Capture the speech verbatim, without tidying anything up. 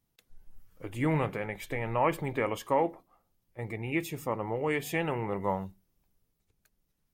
It jûnet en ik stean neist myn teleskoop en genietsje fan de moaie sinûndergong.